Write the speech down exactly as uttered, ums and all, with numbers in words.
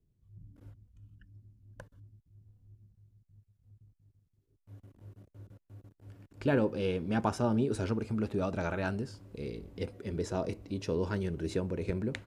Claro, eh, me ha pasado a mí, o sea, yo por ejemplo he estudiado otra carrera antes, eh, he empezado, he hecho dos años de nutrición, por ejemplo,